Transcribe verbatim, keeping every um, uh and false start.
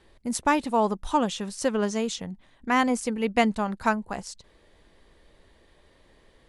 In spite of all the polish of civilization, man is simply bent on conquest.